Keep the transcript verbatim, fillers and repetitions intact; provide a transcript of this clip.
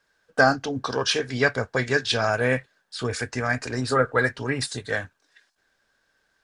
tanto un crocevia per poi viaggiare su effettivamente le isole, quelle turistiche.